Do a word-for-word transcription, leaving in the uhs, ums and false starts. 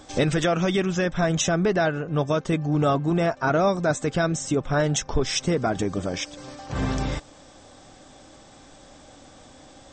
انفجارهای روز پنجشنبه در نقاط گوناگون عراق دست کم سی و پنج کشته بر جای گذاشت.